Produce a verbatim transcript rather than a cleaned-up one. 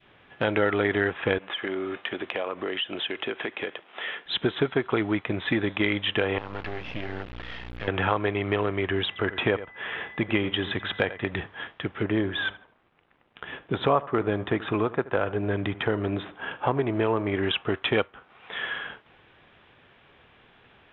and are later fed through to the calibration certificate. Specifically, we can see the gauge diameter here and how many millimeters per tip the gauge is expected to produce. The software then takes a look at that and then determines how many millimeters per tip